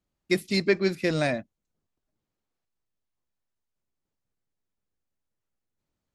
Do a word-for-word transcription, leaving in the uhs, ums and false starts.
किस चीज पे क्विज खेलना है?